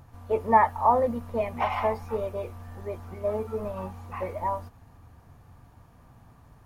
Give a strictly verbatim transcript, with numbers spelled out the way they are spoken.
It not only became associated with laziness but also